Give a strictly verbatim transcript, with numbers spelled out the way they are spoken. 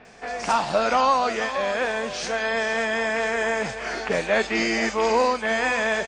صحرای عشق دل دیوونه